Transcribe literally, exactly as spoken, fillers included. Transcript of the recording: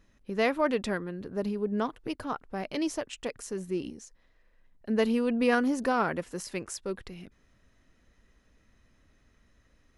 He therefore determined that he would not be caught by any such tricks as these, and that he would be on his guard if the Sphinx spoke to him.